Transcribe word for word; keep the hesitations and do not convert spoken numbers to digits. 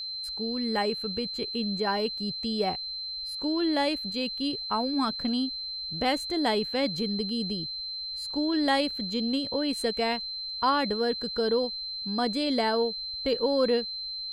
School life बिच्च enjoy कीती ऐ स्कूल लाइफ जेह्की अ'ऊं आखनी बैस्ट लाइफ ऐ जिंदगी दी। स्कूल लाइफ जिन्नी होई सकै हार्ड वर्क करो मजे लैओ ते होर